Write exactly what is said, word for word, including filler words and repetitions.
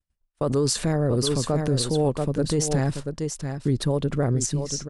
For those pharaohs forgot the sword for the distaff, retorted Ramesses.